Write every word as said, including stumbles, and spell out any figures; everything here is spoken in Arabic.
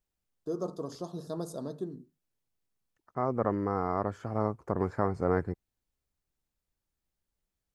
تقدر ترشح لي خمس اماكن؟ اقدر اما ارشح لك اكتر من خمس اماكن.